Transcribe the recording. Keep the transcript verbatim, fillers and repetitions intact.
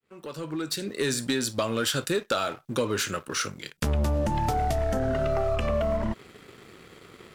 কথা বলেছেন এসবিএস বাংলার সাথে তার গবেষণা প্রসঙ্গে।